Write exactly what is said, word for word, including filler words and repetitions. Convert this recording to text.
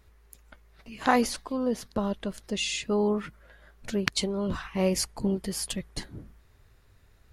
The high school is part of the Shore Regional High School District.